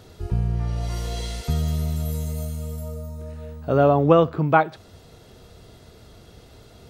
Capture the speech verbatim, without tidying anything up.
Hello and welcome back to